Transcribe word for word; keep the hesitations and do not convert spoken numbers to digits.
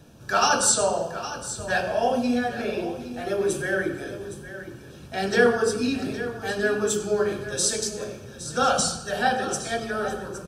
God saw, God saw that all he had made, and it was very good. And there was evening, and there was morning, the sixth day. Thus the heavens and the earth were